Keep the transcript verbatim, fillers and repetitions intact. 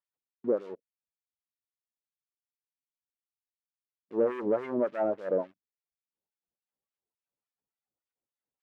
बरोबर। वही वही मैं बताना चाह रहा हूँ।